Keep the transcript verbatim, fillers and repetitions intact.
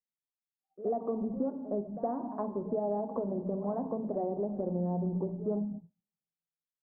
La condición está asociada con el temor a contraer la enfermedad en cuestión.